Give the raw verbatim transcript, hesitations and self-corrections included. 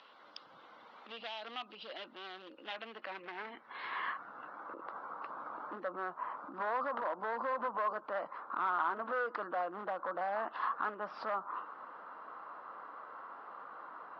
விகாரமா நடந்துக்காம இந்த போக போகோபபோகத்தை அனுபவிக்கிறதா இருந்தா கூட அந்த